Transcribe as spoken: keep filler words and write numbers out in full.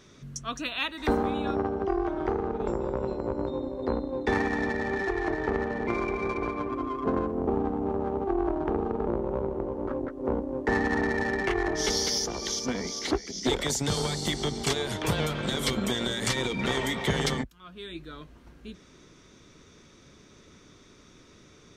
Okay, edit this video. Niggas know I keep it player. Never been a hater, baby girl. Oh, here you go. He